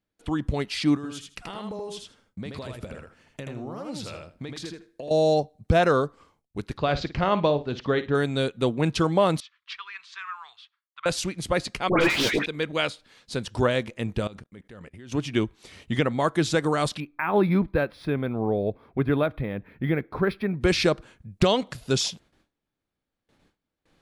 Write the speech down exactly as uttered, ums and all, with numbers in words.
three-point shooters, combos make life better. And Runza makes it all better with the classic combo that's great during the, the winter months. Chili and cinnamon rolls. The best sweet and spicy combination in the Midwest since Greg and Doug McDermott. Here's what you do. You're going to Marcus Zagorowski alley-oop that cinnamon roll with your left hand. You're going to Christian Bishop dunk the